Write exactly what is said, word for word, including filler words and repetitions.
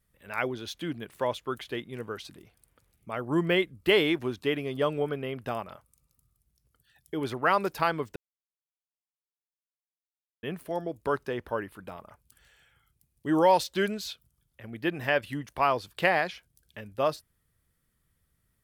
and I was a student at Frostburg State University. My roommate, Dave, was dating a young woman named Donna. It was around the time of an informal birthday party for Donna. We were all students, and we didn't have huge piles of cash, and thus